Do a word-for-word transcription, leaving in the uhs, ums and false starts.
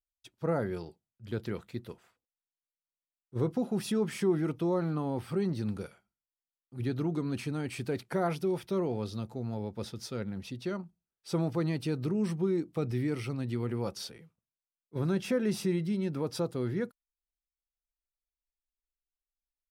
правил для трех китов. В эпоху всеобщего виртуального френдинга, где другом начинают считать каждого второго знакомого по социальным сетям, само понятие дружбы подвержено девальвации. В начале-середине двадцатого века